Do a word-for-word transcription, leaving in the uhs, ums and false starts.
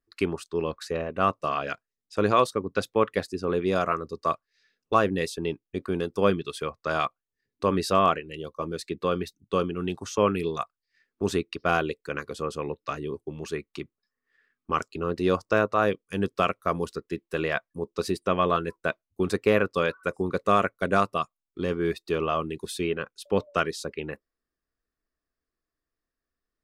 tutkimustuloksia ja dataa. Ja se oli hauska, kun tässä podcastissa oli vieraana tota Live Nationin nykyinen toimitusjohtaja Tomi Saarinen, joka on myöskin toimi, toiminut niin kuin Sonilla musiikkipäällikkönä, kun se olisi ollut tai joku musiikkimarkkinointijohtaja, tai en nyt tarkkaan muista titteliä, mutta siis tavallaan, että kun se kertoi, että kuinka tarkka data levyyhtiöllä on niin kuin siinä spotterissakin, että